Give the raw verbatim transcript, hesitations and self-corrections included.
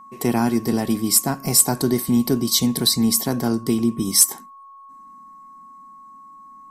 letterario della rivista è stato definito di centro-sinistra dal "Daily Beast".